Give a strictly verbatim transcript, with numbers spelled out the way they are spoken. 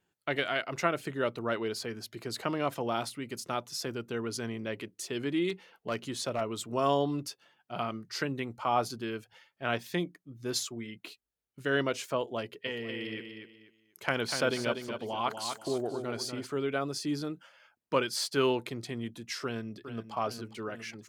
I, I, I'm trying to figure out the right way to say this, because coming off of last week, it's not to say that there was any negativity. Like you said, I was whelmed, um, trending positive. And I think this week very much felt like a kind of kind setting, of setting up the blocks, blocks for what we're going to see further down the season. But it still continued to trend in the positive direction